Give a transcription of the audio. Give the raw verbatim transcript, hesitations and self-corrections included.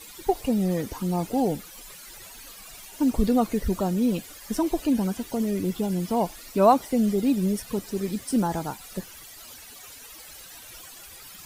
성폭행을 당하고 한 고등학교 교감이 그 성폭행 당한 사건을 얘기하면서 여학생들이 미니스커트를 입지 말아라. 그러니까